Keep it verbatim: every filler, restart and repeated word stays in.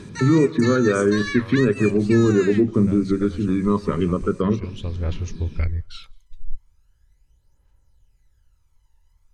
Toujours, tu vois, il y a ces films avec les robots, les robots prennent de, de dessus les humains, ça arrive après temps. Soms als wij zo spookrijden niks.